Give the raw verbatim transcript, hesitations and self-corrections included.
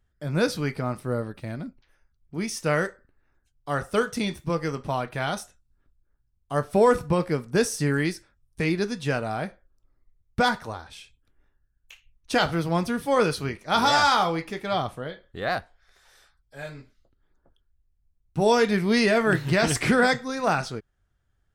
And this week on Forever Canon, we start our thirteenth book of the podcast, our fourth book of this series, Fate of the Jedi, Backlash. Chapters one through four this week. Aha! Yeah. We kick it off, right? Yeah. And boy, did we ever guess correctly last week.